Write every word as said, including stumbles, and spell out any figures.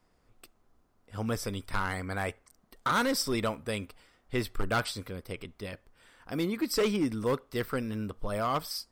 he'll miss any time, and I honestly don't think his production's going to take a dip. I mean, you could say he looked different in the playoffs,